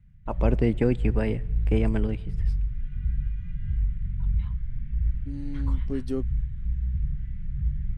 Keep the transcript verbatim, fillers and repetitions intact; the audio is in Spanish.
Aparte de Yoji, vaya, que ya me lo dijiste. Mm, pues yo